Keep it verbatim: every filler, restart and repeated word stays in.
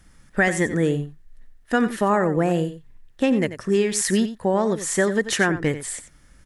Presently, from far away, came the clear, sweet call of silver trumpets.